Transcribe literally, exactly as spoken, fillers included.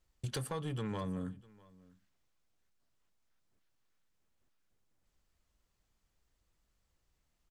İlk defa duydum vallahi.